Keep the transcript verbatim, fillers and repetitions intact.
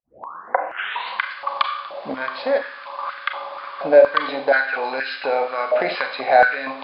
And that's it. And that brings you back to the list of uh, presets you have in